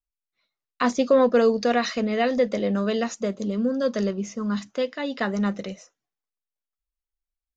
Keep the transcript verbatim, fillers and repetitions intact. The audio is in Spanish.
Así como productora general de telenovelas de Telemundo, Televisión Azteca y Cadena Tres.